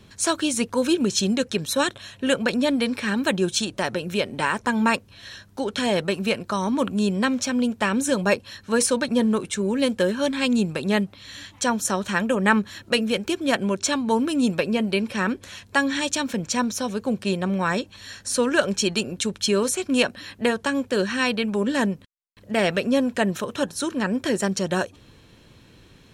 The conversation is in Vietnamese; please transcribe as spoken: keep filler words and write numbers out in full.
Sau khi dịch cô vít mười chín được kiểm soát, lượng bệnh nhân đến khám và điều trị tại bệnh viện đã tăng mạnh. Cụ thể, bệnh viện có một nghìn năm trăm lẻ tám giường bệnh với số bệnh nhân nội trú lên tới hơn hai nghìn bệnh nhân. Trong sáu tháng đầu năm, bệnh viện tiếp nhận một trăm bốn mươi nghìn bệnh nhân đến khám, tăng hai trăm phần trăm so với cùng kỳ năm ngoái. Số lượng chỉ định chụp chiếu xét nghiệm đều tăng từ hai đến bốn lần, để bệnh nhân cần phẫu thuật rút ngắn thời gian chờ đợi.